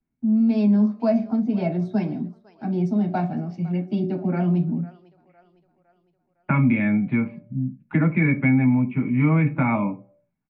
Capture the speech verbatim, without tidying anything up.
menos puedes conciliar el sueño. A mí eso me pasa, no sé si a ti te ocurre lo mismo. También, yo creo que depende mucho. Yo he estado